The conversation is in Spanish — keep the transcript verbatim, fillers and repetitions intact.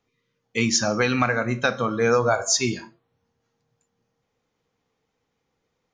e Isabel Margarita Toledo García.